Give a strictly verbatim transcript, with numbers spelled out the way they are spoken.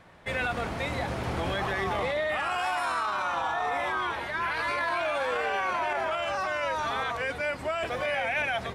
Mira la tortilla. ¿Cómo es, Cheito? Yeah. ¡Ah! ¡Yeah! ¡Yeah! ¡Yeah! ¡Ese es fuerte!